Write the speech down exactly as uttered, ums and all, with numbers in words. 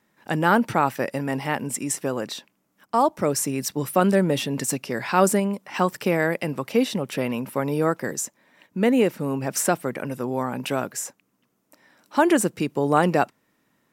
a nonprofit in Manhattan's East Village. All proceeds will fund their mission to secure housing, healthcare, and vocational training for New Yorkers, many of whom have suffered under the war on drugs. Hundreds of people lined up